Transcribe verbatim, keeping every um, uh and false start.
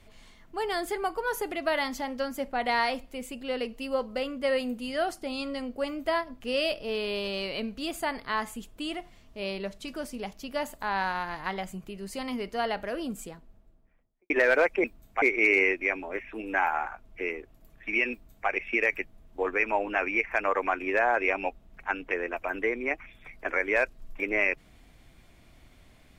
Bueno, Anselmo, ¿cómo se preparan ya entonces para este ciclo lectivo veinte veintidós, teniendo en cuenta que eh, empiezan a asistir eh, los chicos y las chicas a, a las instituciones de toda la provincia? Y la verdad que, eh, digamos, es una... Eh, si bien pareciera que volvemos a una vieja normalidad, digamos, antes de la pandemia, en realidad tiene